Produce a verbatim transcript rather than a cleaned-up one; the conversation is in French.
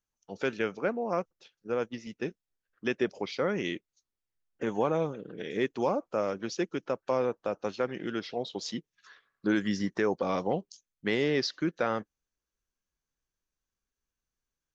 En fait, j'ai vraiment hâte de la visiter l'été prochain et, et voilà. Et toi, t'as, je sais que t'as pas, t'as, t'as jamais eu le chance aussi de le visiter auparavant, mais est-ce que tu as